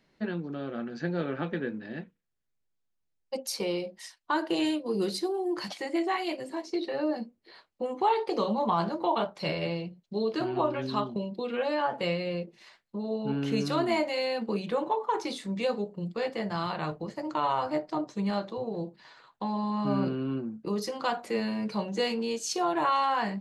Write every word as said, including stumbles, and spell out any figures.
되는구나라는 생각을 하게 됐네. 그치. 하긴, 뭐 요즘 같은 세상에는 사실은 공부할 게 너무 많은 것 같아. 모든 거를 다 음, 공부를 해야 돼. 뭐, 음, 기존에는 뭐 이런 것까지 준비하고 공부해야 되나라고 생각했던 분야도, 어, 음, 요즘 같은 경쟁이 치열한